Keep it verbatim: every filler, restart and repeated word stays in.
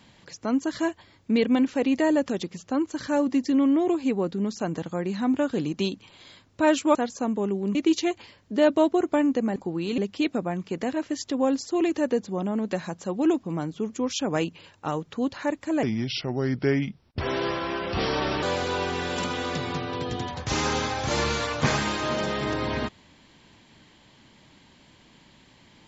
پاکستان څخه میرمن فریده له تاجکستان څخه او د ځینو نورو هیوادونو سندرغاړي هم راغلي دي. په ژوند سر سمبالونکي دي چې د بابر بند د ملکوي لکې په بند کې دغه فستیوال سولې ته د ځوانانو د هڅولو په منظور جوړ شوی او تود هرکلی یې شوی دی.